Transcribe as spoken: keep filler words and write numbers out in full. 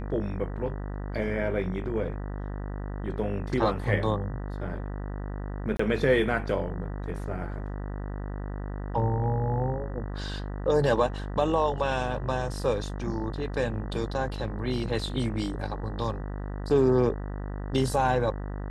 ปุ่มแบบลดแอร์อะไรอย่างนี้ด้วย อยู่ตรงที่วางแขนใช่ มันจะไม่ใช่หน้าจอเหมือนเทสลาครับอ๋อเออเนี่ยว่าบัสลองมามาเสิร์ชดูที่เป็น Toyota Camry เอช อี วี อะครับคุณต้นคือดีไซน์แบบ